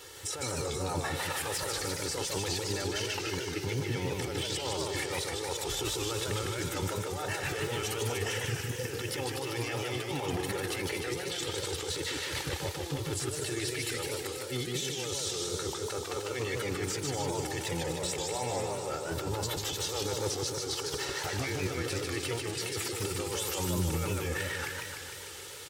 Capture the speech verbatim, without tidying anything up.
Специально даже нам подсказка написал, что мы сегодня быть не будем, он написал, сказал, что все сознательно говорит, там, там, там, я думаю, что мы эту тему тоже не объявим, может быть, коротенько. Я знаете, что хотел спросить? По поводу председателя и спикера. Есть у вас какое-то отношение конвенционного к этим словам? У нас тут сейчас разные процессы происходят. Одни говорят, эти тем для того, что там бренды